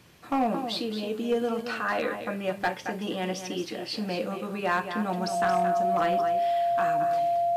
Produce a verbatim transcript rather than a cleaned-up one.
Home. She may be a little tired from the effects of the anesthesia. She may overreact to normal sounds and lights. Um,